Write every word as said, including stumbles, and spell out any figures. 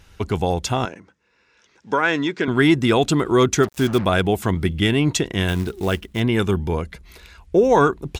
book of all time. Brian, you can read The Ultimate Road Trip Through the Bible from beginning to end like any other book, or